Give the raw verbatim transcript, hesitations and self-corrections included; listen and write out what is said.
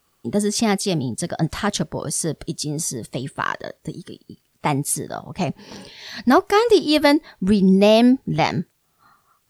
但是现在界名这个 untouchable 是已经是非法的的一个单字了 OK。 然后 Gandhi even renamed them